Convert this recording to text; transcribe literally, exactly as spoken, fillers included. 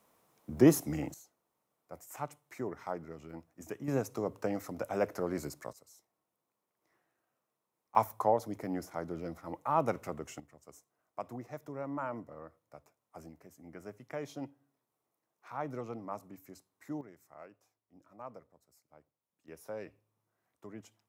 This means that such pure hydrogen is the easiest to obtain from the electrolysis process. Of course, we can use hydrogen from other production processes, but we have to remember that, as in case in gasification, hydrogen must be first purified in another process like P S A to reach